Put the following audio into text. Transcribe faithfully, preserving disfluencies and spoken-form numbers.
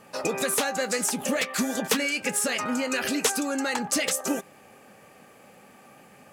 Und weshalb erwähnst du Crack-Kure Pflegezeiten? Hiernach liegst du in meinem Textbuch.